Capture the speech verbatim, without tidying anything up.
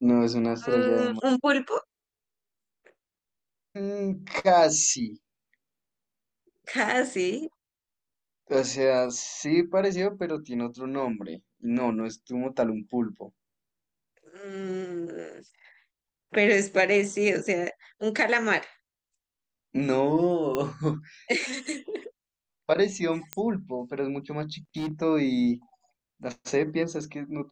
No es una estrella de Mm, mar. ¿un pulpo? Mm, casi. Casi. O sea, sí parecido, pero tiene otro nombre. No, no es como tal un pulpo. Mm, pero es parecido, o sea, un calamar. No, parecido a un pulpo, pero es mucho más chiquito y no sé, piensas que no